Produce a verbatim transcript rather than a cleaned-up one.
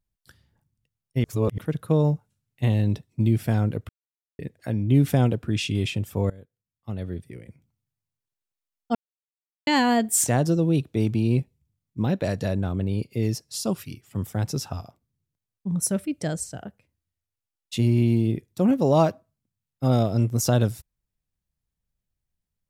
a critical and newfound a newfound appreciation for it on every viewing. Dads. Dads of the week, baby. My bad dad nominee is Sophie from Frances Ha. Well, Sophie does suck. She don't have a lot uh, on the side of